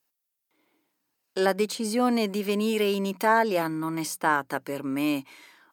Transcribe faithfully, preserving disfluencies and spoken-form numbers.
La decisione di venire in Italia non è stata per me